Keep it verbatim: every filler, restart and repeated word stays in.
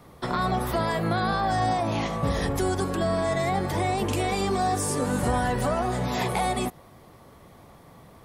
I'ma find my way through the blood and pain game of survival.